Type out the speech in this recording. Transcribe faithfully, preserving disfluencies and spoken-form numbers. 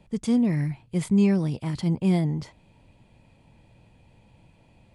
The dinner is nearly at an end.